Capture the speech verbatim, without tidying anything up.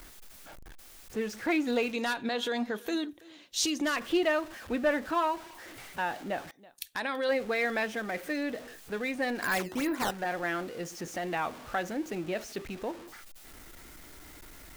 There's a crazy lady not measuring her food. She's not keto. We better call. Uh, no, I don't really weigh or measure my food. The reason I do have that around is to send out presents and gifts to people.